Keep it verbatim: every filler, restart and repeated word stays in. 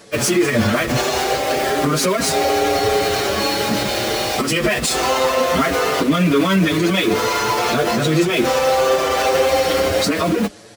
At C D's hand, right? Go to source. Go to your patch. Right? The one, the one that we just made. Right? That's what we just made. Select open.